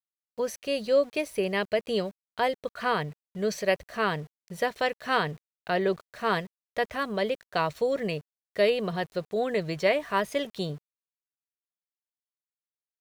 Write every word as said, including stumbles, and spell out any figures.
उसके योग्य सेनापतियों अल्प खान, नुसरत खान, ज़फ़र खान, अलुग़ खान तथा मलिक काफ़ूर ने कई महत्वपूर्ण विजय हासिल कीं।